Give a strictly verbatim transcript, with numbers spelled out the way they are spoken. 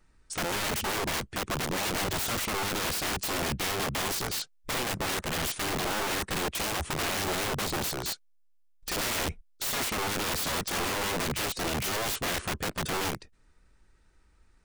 So we actually want people to log into social media sites on a daily basis. Internet marketers found our marketing channel for their online businesses. Today, social media sites are no longer just an enjoyable way for people to meet.